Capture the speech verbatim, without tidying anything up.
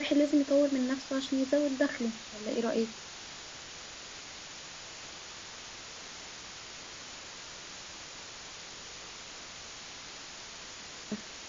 الواحد لازم يطور من نفسه عشان يزود دخله، ولا ايه رأيك؟